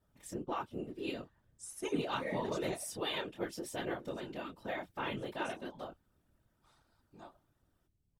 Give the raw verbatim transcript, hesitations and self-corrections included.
and blocking the view. The awful woman swam towards the center of the window, and Clara finally got a good look. No.